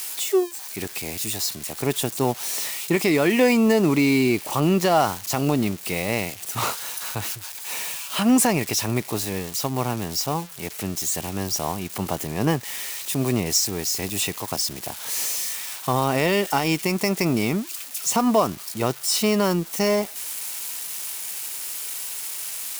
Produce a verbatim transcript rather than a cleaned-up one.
쭉 이렇게 해주셨습니다. 그렇죠. 또 이렇게 열려있는 우리 광자 장모님께 또 항상 이렇게 장미꽃을 선물하면서 예쁜 짓을 하면서 이쁨 받으면은 충분히 에스오에스 해주실 것 같습니다. 어, 엘아이 땡땡땡님 삼 번 여친한테